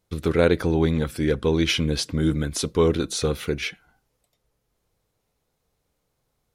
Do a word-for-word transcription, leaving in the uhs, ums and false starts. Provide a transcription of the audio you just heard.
The radical wing of the abolitionist movement supported suffrage.